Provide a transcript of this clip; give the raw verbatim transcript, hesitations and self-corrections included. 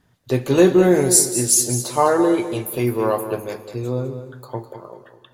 The equilibrium is entirely in favor of the methyl compound.